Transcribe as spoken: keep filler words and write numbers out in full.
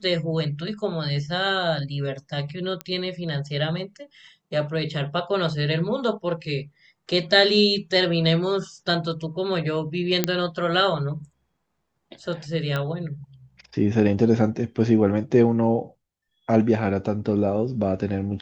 de juventud y como de esa libertad que uno tiene financieramente y aprovechar para conocer el mundo, porque qué tal y terminemos tanto tú como yo viviendo en otro lado, ¿no? Eso sería bueno. Sí, sería interesante. Pues igualmente uno al viajar a tantos lados va a tener